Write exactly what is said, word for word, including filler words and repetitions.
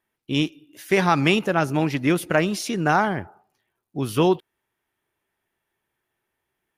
e ferramenta nas mãos de Deus para ensinar os outros